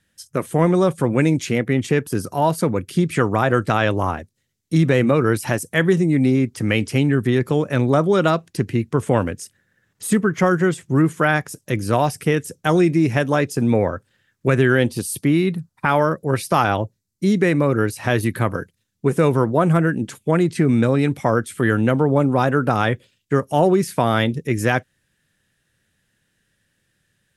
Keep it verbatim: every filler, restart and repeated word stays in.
The formula for winning championships is also what keeps your ride or die alive. eBay Motors has everything you need to maintain your vehicle and level it up to peak performance. Superchargers, roof racks, exhaust kits, L E D headlights, and more. Whether you're into speed, power, or style, eBay Motors has you covered. With over one hundred twenty-two million parts for your number one ride or die, you'll always find exact